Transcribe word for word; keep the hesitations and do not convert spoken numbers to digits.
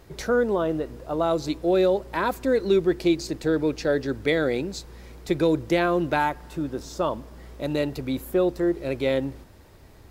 Turn line that allows the oil, after it lubricates the turbocharger bearings, to go down back to the sump and then to be filtered and again